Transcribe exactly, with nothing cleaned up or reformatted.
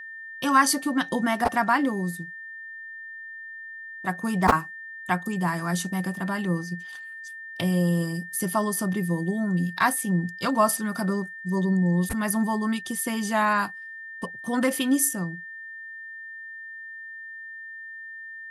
Eu acho que o, me- o mega trabalhoso para cuidar, para cuidar, eu acho mega trabalhoso. É, você falou sobre volume. Assim, eu gosto do meu cabelo volumoso, mas um volume que seja co- com definição.